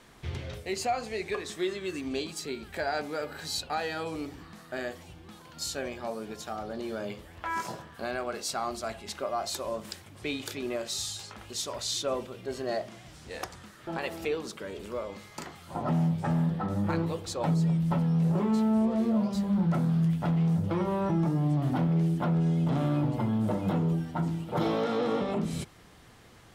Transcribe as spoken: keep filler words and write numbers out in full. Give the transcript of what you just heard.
It sounds really good. It's really, really meaty. Because I own a semi-hollow guitar anyway, and I know what it sounds like. It's got that sort of beefiness, the sort of sub, doesn't it? Yeah. And it feels great as well. And looks awesome. It looks really awesome.